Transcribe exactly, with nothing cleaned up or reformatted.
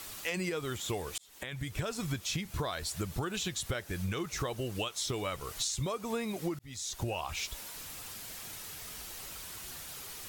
any other source. And because of the cheap price, the British expected no trouble whatsoever. Smuggling would be squashed.